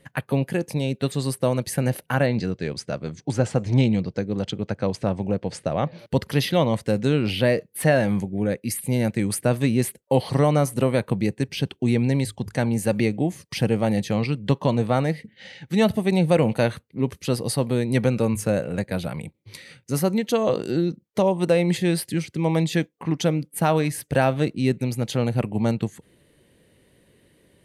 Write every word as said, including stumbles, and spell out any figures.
a konkretniej to, co zostało napisane w arendzie do tej ustawy, w uzasadnieniu do tego, dlaczego taka ustawa w ogóle powstała. Podkreślono wtedy, że celem w ogóle istnienia tej ustawy jest ochrona zdrowia kobiety przed ujemnymi skutkami zabiegów przerywania ciąży dokonywanych w nieodpowiednich warunkach lub przez osoby nie będące lekarzami. Zasadniczo to, wydaje mi się, jest już w tym momencie kluczem całej sprawy i jednym z naczelnych argumentów